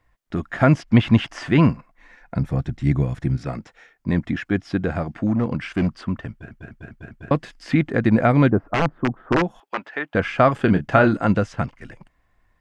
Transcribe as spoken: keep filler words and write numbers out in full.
»Du kannst mich nicht zwingen«, antwortet Diego auf dem Sand, nimmt die Spitze der Harpune und schwimmt zum Tempel. Dort zieht er den Ärmel des Anzugs hoch und hält das scharfe Metall an das Handgelenk.